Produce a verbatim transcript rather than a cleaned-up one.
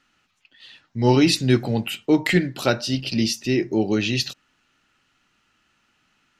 Maurice ne compte aucune pratique listée au registre.